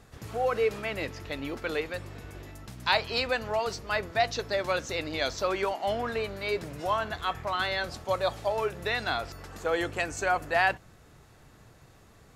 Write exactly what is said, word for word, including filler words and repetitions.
forty minutes, can you believe it? I even roast my vegetables in here, so you only need one appliance for the whole dinner. So you can serve that